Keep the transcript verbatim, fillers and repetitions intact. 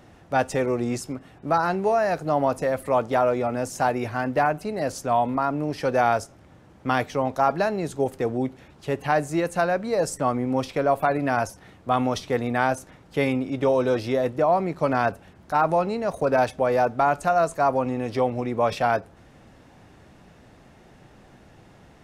و تروریسم و انواع اقدامات افراطگرایانه صریحاً در دین اسلام ممنوع شده است. مکرون قبلا نیز گفته بود که تجزیه طلبی اسلامی مشکل آفرین است و مشکل این است که این ایدئولوژی ادعا می کند قوانین خودش باید برتر از قوانین جمهوری باشد.